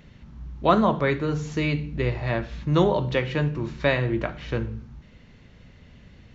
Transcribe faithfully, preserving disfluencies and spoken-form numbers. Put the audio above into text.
one operator said they have no objection to fare reduction